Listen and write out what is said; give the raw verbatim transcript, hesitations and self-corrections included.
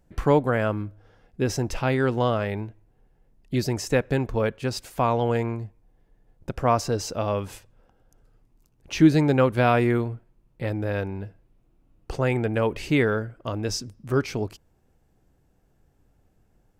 program this entire line using step input, just following the process of choosing the note value and then playing the note here on this virtual key.